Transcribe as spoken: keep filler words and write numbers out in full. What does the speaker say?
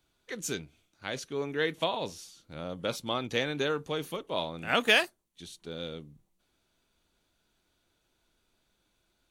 Dickinson High School in Great Falls. Uh, best Montanan to ever play football. And okay. Just uh,